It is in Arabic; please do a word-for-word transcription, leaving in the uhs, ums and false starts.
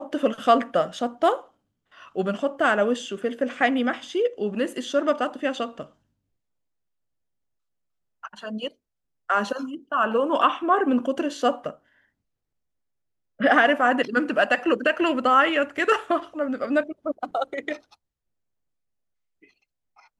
بنحط في الخلطة شطة، وبنحط على وشه فلفل حامي محشي، وبنسقي الشوربة بتاعته فيها شطة عشان يط... عشان يطلع لونه أحمر من كتر الشطة. عارف عادل إمام تبقى تاكله بتاكله وبتعيط كده احنا بنبقى بناكله وبنعيط.